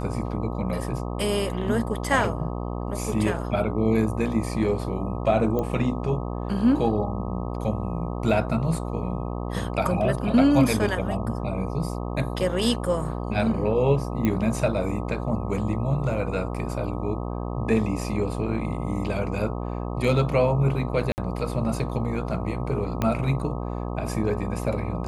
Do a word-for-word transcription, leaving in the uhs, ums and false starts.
sé si tú lo conoces. Eh, lo he Par- escuchado, lo he Sí, el escuchado. pargo es delicioso. Un pargo frito Ujú. con, con plátanos, con, con tajadas, Completo. Mmm, patacones le suena llamamos rico. a esos. Qué rico. Mm. Arroz y una ensaladita con buen limón, la verdad que es algo delicioso y, y la verdad yo lo he probado muy rico allá. En otras zonas he comido también, pero el más rico ha sido allí en esta región